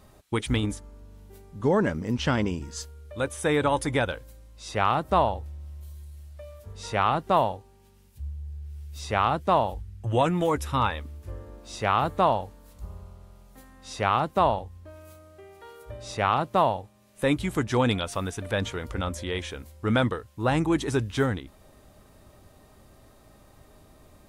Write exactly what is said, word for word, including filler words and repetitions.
which means Gornum in Chinese. Let's say it all together. 侠盗侠盗侠盗 One more time. 侠盗侠盗侠盗 Thank you for joining us on this adventure in pronunciation. Remember, language is a journey.